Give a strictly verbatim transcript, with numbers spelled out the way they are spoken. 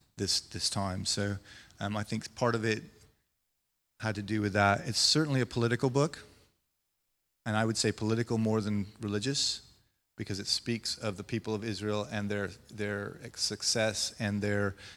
this this time. So um, I think part of it had to do with that. It's certainly a political book, and I would say political more than religious, because it speaks of the people of Israel and their their success and their